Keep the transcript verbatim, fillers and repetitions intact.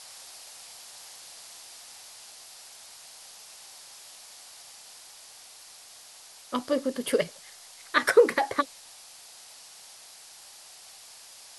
Apa itu tujuh M? Aku nggak tahu.